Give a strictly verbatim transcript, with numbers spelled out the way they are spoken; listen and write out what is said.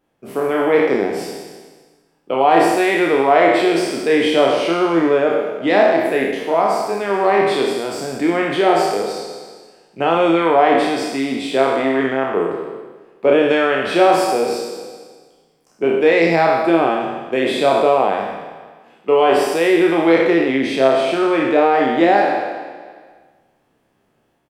and from their wickedness. Though I say to the righteous that they shall surely live, yet if they trust in their righteousness and do injustice, none of their righteous deeds shall be remembered. But in their injustice that they have done, they shall die. Though I say to the wicked, you shall surely die, yet